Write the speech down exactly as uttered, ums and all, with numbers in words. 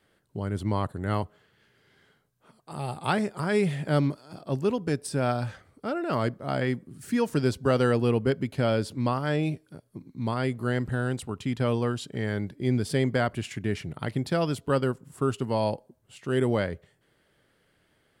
Wine is a mocker. Now, uh, I I am a little bit, uh, I don't know, I, I feel for this brother a little bit because my my grandparents were teetotalers and in the same Baptist tradition. I can tell this brother, first of all, straight away,